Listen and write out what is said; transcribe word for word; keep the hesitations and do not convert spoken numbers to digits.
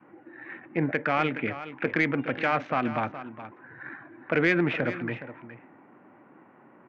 इंतकाल के तकरीबन पचास साल बाद परवेज मुशर्रफ ने